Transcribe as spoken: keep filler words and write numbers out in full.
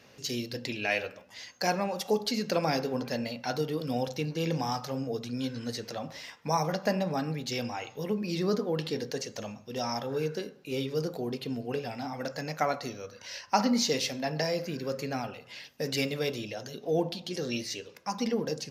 ചെയ്തിട്ടില്ലായിരുന്നു. കാരണം കൊച്ചു ചിത്രമായതുകൊണ്ട് തന്നെ അതൊരു നോർത്ത് ഇന്ത്യയിൽ മാത്രം ഒതുങ്ങി നിന്ന ചിത്രം അവിടെ തന്നെ വൻ വിജയമായി. ഒരു ഇരുപത് കോടിക്ക് എടുത്ത ചിത്രം ഒരു അറുപത് എഴുപത് കോടിക്ക് മുകളിലാണ് അവിടെ തന്നെ കളക്ട് ചെയ്തത്. അതിനുശേഷം രണ്ടായിരത്തി ഇരുപത്തി നാല് ജനുവരിയിൽ അത് ഒ ടി ടിയിൽ റിലീസ് ചെയ്തു. അതിലൂടെ